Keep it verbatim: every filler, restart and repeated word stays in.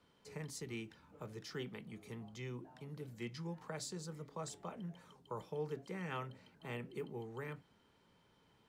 intensity of the treatment. You can do individual presses of the plus button or hold it down and it will ramp